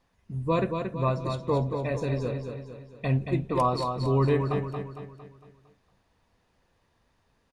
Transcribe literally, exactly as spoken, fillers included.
Work was stopped as a result, and it was boarded up.